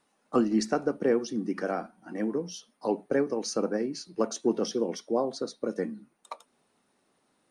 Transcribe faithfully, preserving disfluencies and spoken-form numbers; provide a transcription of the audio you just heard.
El llistat de preus indicarà, en euros, el preu dels serveis l'explotació dels quals es pretén.